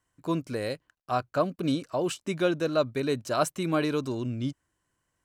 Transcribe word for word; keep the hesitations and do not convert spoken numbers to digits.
ಕುಂತ್ಲೆ ಆ ಕಂಪ್ನಿ ಔಷ್ಧಿಗಳ್ದೆಲ್ಲ ಬೆಲೆ ಜಾಸ್ತಿ ಮಾಡಿರೋದು ನಿಜ.